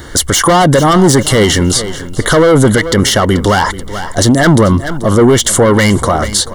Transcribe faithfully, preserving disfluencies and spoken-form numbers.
It's prescribed that on these occasions, the color of the victim shall be black, as an emblem of the wished-for rain clouds.